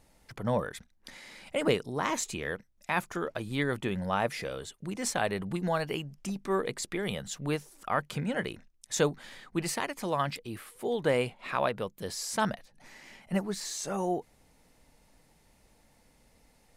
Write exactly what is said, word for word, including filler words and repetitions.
entrepreneurs. Anyway, last year, after a year of doing live shows, we decided we wanted a deeper experience with our community. So we decided to launch a full-day How I Built This Summit. And it was so